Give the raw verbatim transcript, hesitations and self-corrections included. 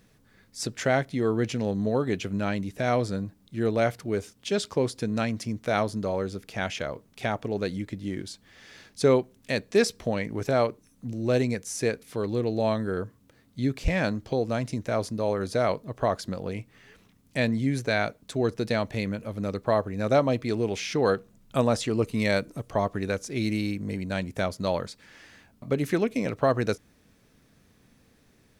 Subtract your original mortgage of ninety thousand dollars, you're left with just close to nineteen thousand dollars of cash out, capital that you could use. So at this point, without letting it sit for a little longer, you can pull nineteen thousand dollars out approximately and use that towards the down payment of another property. Now that might be a little short unless you're looking at a property that's eighty thousand dollars, maybe ninety thousand dollars. But if you're looking at a property that's